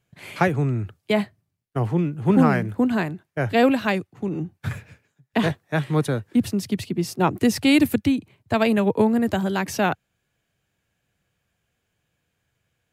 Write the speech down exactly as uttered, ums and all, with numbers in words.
Hajhunden? Ja. Nå, hun, hundhajen. Hundhajen. Ja. Revlehajhunden. Ja, ja, ja, modtaget. Ibsen, skib, skibis. Nå, det skete, fordi der var en af ungerne, der havde lagt sig